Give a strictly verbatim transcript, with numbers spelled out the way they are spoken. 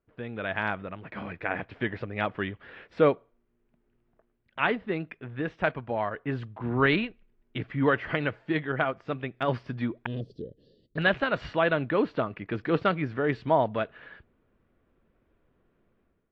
thing that I have that I'm like, oh, I gotta have to figure something out for you. So I think this type of bar is great if you are trying to figure out something else to do after. And that's not a slight on Ghost Donkey, because Ghost Donkey is very small, but